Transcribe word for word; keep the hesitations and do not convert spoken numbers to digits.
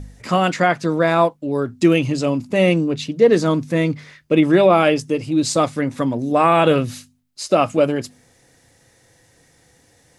contractor route or doing his own thing, which he did his own thing, but he realized that he was suffering from a lot of stuff, whether it's